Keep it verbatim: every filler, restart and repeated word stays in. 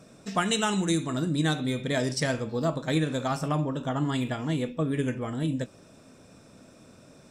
பண்ணிடலான்னு முடிவு பண்ணது மீனாக்கு மிகப்பெரிய அதிர்ச்சியாக இருக்க போது. அப்போ கையில் இருக்க காசெல்லாம் போட்டு கடன் வாங்கிட்டாங்கன்னா எப்போ வீடு கட்டுவானுங்க? இந்த